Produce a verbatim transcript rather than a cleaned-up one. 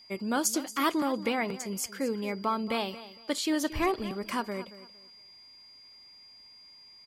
most of Admiral Barrington's crew near Bombay, but she was apparently recovered.